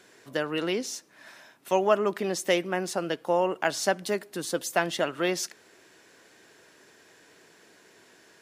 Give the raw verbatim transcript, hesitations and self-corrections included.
The release, forward-looking statements on the call are subject to substantial risk